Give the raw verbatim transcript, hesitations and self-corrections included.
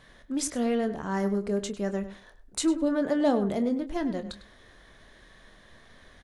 Miss Grayle and I will go together, two women alone and independent.